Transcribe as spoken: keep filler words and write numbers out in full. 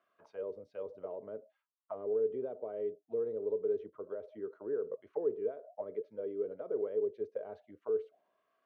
sales and sales development. Uh, we're going to do that by learning a little bit as you progress through your career. But before we do that, I want to get to know you in another way, which is to ask you first,